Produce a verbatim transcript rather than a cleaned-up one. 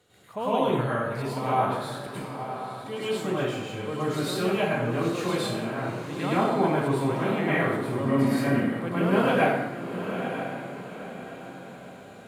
calling her his goddess. This relationship, where Cecilia had no choice in the matter. The young woman was already married to a Roman senator, but none of that